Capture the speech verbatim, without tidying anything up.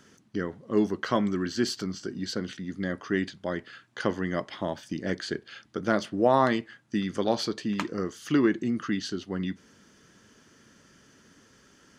you know, overcome the resistance that you essentially you've now created by covering up half the exit. But that's why the velocity of fluid increases when you